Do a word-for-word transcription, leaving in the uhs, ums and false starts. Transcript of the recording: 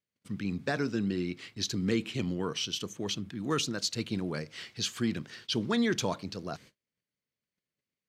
from being better than me is to make him worse, is to force him to be worse, and that's taking away his freedom. So when you're talking to left